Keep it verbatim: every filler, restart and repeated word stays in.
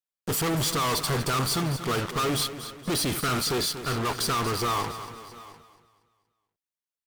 The film stars Ted Danson, Glenn Close, Missy Francis and Roxana Zal.